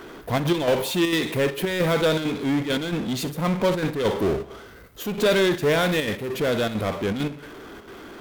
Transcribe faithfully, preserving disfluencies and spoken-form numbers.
관중 없이 개최하자는 의견은 이십삼 퍼센트였고 숫자를 제한해 개최하자는 답변은